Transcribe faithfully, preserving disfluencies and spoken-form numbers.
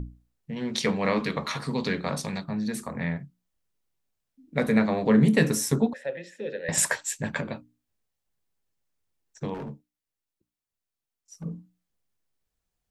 元気をもらうというか、覚悟というか、そんな感じですかね。だってなんかもうこれ見てるとすごく寂しそうじゃないですか、背中が。そう。そう。